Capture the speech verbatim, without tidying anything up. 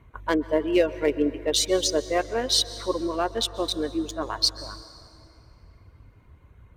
anteriors reivindicacions de terres formulades pels nadius d'Alaska.